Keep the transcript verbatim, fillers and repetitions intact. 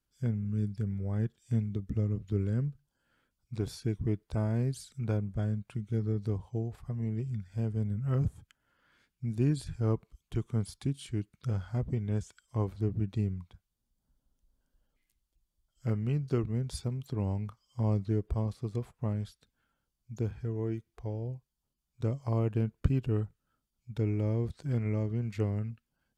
and made them white in the blood of the Lamb, the sacred ties that bind together the whole family in heaven and earth. These help to constitute the happiness of the redeemed. Amid the ransomed throng are the apostles of Christ, the heroic Paul, the ardent Peter, the loved and loving John,